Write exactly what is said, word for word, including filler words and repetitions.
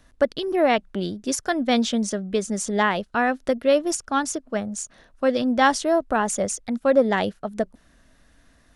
But indirectly, these conventions of business life are of the gravest consequence for the industrial process and for the life of the